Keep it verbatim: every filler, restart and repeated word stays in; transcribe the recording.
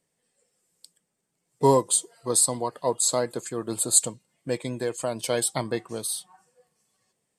Burghs were somewhat outside the feudal system, making their franchise ambiguous.